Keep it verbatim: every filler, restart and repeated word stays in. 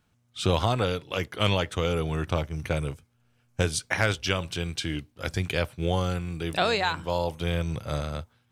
So Honda, like unlike Toyota, we were talking kind of has has jumped into I think F one. They've oh, been yeah. involved in. Uh,